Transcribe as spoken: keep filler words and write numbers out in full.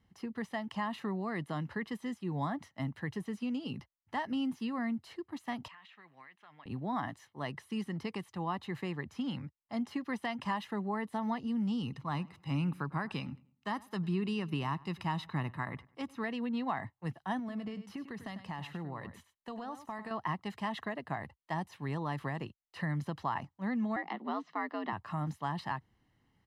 two percent cash rewards on purchases you want and purchases you need. That means you earn two percent cash rewards on what you want, like season tickets to watch your favorite team, and two percent cash rewards on what you need, like paying for parking. That's the beauty of the Active Cash credit card. It's ready when you are, with unlimited two percent cash rewards. The Wells Fargo Active Cash credit card. That's real life ready. Terms apply. Learn more at wellsfargo.com slash active.